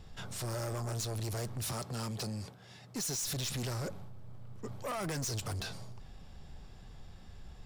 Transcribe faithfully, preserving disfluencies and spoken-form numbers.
wenn man so die weiten Fahrten haben, dann ist es für die Spieler ganz entspannt.